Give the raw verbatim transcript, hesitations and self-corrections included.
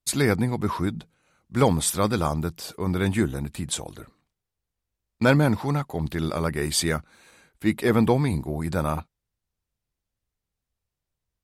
sledning och beskydd blomstrade landet under en gyllene tidsålder. När människorna kom till Alagaësia fick även de ingå i denna